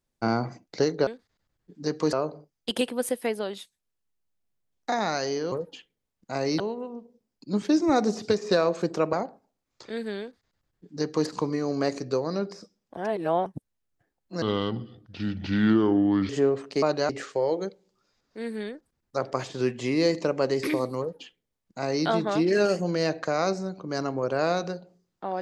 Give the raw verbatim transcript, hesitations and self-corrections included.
Ah, legal. Hum? Depois. E o que que você fez hoje? Ah, eu. Aí eu não fiz nada especial, fui trabalhar. Uhum. Depois comi um McDonald's. Ai, não. É, de dia hoje. Hoje eu fiquei de folga. Uhum. Na parte do dia e trabalhei só à noite. Aí de Aham. dia arrumei a casa com minha namorada.